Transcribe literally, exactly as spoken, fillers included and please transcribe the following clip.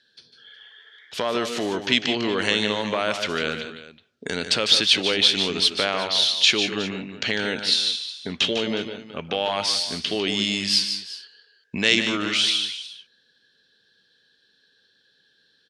Father, for people who are hanging on by a thread in a tough situation with a spouse, children, parents, employment, a boss, employees, neighbors,